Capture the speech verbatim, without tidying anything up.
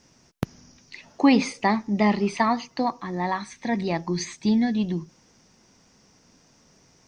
Questa dà risalto alla lastra di Agostino di Dù.